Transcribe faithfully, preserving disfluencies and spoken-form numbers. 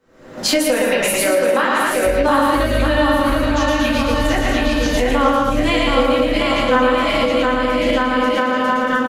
Bir şey söylemek istiyorum ben. Nazlı'nın